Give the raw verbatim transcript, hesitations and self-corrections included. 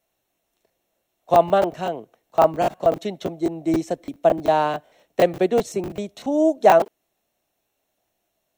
ความมั่งคั่งความรักความชื่นชมยินดีสติปัญญาเต็มไปด้วยสิ่งดีทุกอย่าง